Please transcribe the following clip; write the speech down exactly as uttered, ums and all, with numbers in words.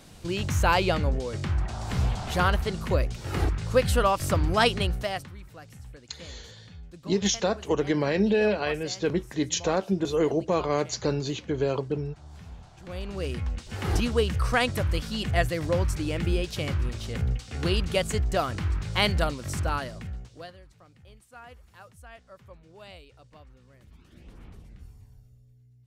League Cy Young Award. Jonathan Quick. Quick showed off some lightning fast reflexes for the Kings. Jede Stadt oder Gemeinde eines der Mitgliedstaaten des Europarats kann sich bewerben. Dwayne Wade. D-Wade cranked up the heat as they rolled to the N B A championship. Wade gets it done, and done with style. Whether it's from inside, outside, or from way above the rim.